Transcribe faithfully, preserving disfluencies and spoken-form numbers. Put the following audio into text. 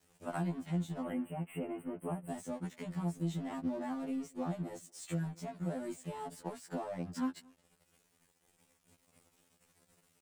The unintentional infection into a blood vessel which can cause vision abnormalities, blindness, stroke, temporary scabs, or scarring. Talk